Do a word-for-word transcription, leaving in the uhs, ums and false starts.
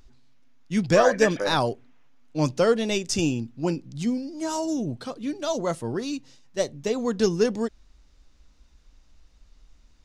You bailed right, them right. out on third and eighteen when you know, you know, referee, that they were deliberate.